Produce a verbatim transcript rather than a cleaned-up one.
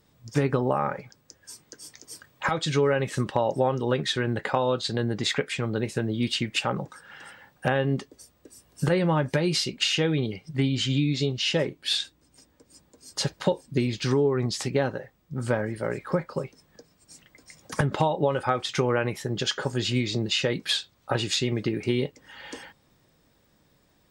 bigger line. How to draw anything part one, the links are in the cards and in the description underneath in the YouTube channel. And they are my basics showing you these using shapes to put these drawings together very, very quickly. And part one of how to draw anything just covers using the shapes as you've seen me do here.